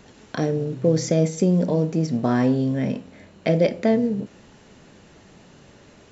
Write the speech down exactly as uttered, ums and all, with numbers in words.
I'm processing all this buying right at that time